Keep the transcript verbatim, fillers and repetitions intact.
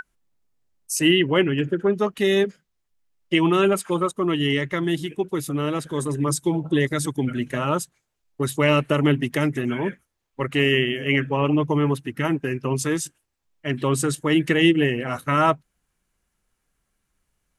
Sí, bueno, yo te cuento que, que una de las cosas cuando llegué acá a México, pues una de las cosas más complejas o complicadas, pues fue adaptarme al picante, ¿no? Porque en Ecuador no comemos picante, entonces, entonces fue increíble. Ajá,